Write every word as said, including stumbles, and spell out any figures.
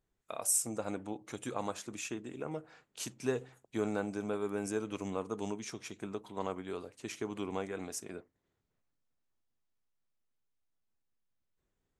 Aslında hani bu kötü amaçlı bir şey değil ama kitle yönlendirme ve benzeri durumlarda bunu birçok şekilde kullanabiliyorlar. Keşke bu duruma gelmeseydi.